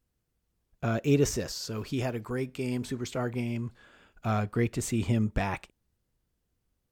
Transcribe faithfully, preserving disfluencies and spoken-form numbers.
uh, eight assists. So he had a great game, superstar game. Uh, great to see him back.